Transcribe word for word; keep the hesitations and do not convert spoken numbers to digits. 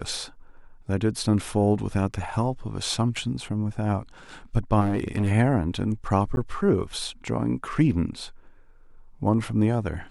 thou didst unfold without the help of assumptions from without, but by inherent and proper proofs, drawing credence one from the other.